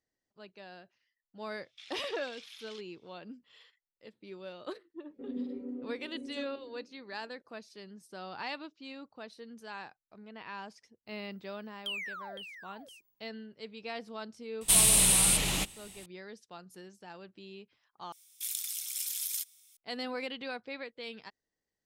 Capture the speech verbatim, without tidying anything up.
like a more silly one, if you will. We're gonna do would you rather questions. So I have a few questions that I'm gonna ask, and Joe and I will give our response. And if you guys want to follow along and also give your responses, that would be awesome. And then we're gonna do our favorite thing.